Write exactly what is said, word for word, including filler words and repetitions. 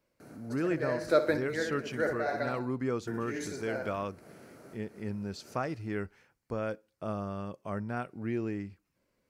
really don't. They're searching for it. Now Rubio's emerged as their dog in, in this fight here, but uh, are not really